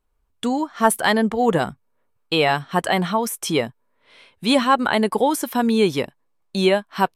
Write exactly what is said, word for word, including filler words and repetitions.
Du hast einen Bruder. Er hat ein Haustier. Wir haben eine große Familie. Ihr habt